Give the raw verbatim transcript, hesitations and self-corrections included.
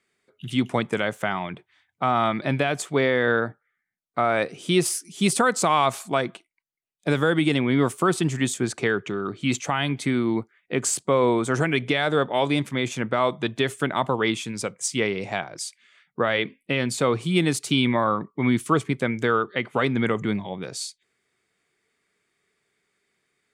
viewpoint that I found. Um, and that's where uh, he's he starts off like at the very beginning when we were first introduced to his character. He's trying to expose or trying to gather up all the information about the different operations that the C I A has, right? And so he and his team are, when we first meet them, they're like right in the middle of doing all of this.